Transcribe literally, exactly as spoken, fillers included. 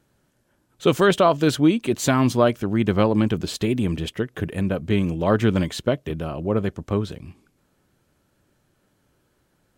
So first off this week, it sounds like the redevelopment of the Stadium District could end up being larger than expected. Uh, what are they proposing?